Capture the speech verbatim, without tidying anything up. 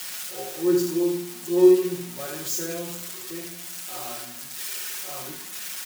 always go, going by themselves, okay? Uh, uh,